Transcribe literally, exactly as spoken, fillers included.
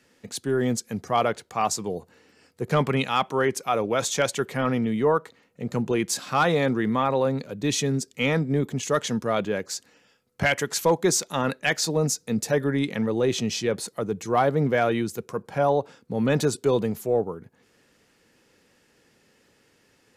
experience, and product possible. The company operates out of Westchester County, New York, and completes high-end remodeling, additions, and new construction projects. Patrick's focus on excellence, integrity, and relationships are the driving values that propel Momentous Building forward.